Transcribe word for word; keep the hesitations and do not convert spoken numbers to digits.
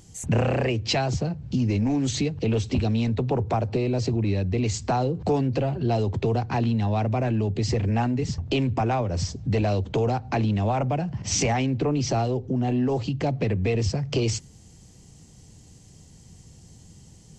rechaza y denuncia el hostigamiento por parte de la seguridad del Estado contra la doctora Alina Bárbara López Hernández. En palabras de la doctora Alina Bárbara, se ha entronizado una lógica perversa que es